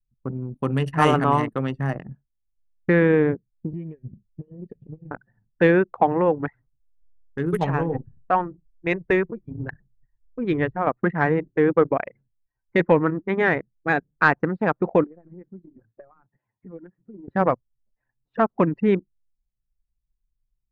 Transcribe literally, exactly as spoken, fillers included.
คนคนไม่ใช่เอาละน้องทำยังไงก็ไม่ใช่อะคือจริงๆอะน้องรู้จักว่าตื้อของโลกไหมตื้อผู้ชายอะของโลกต้องเน้นตื้อผู้หญิงนะผู้หญิงจะชอบกับผู้ชายที่ตื้อบ่อยๆเหตุผลมันง่ายๆมันอาจจะไม่ใช่กับทุกคนก็ได้ไม่ใช่ผู้หญิงอะแต่ว่าเหตุผลก็คือผู้หญิงชอบแบบชอบคนที่